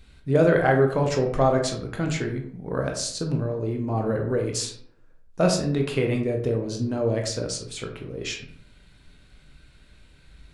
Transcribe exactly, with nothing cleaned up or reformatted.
The other agricultural products of the country were at similarly moderate rates, thus indicating that there was no excess of circulation.